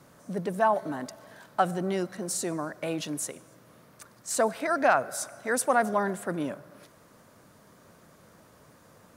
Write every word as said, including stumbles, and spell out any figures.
the development of the new consumer agency. So here goes. Here's what I've learned from you.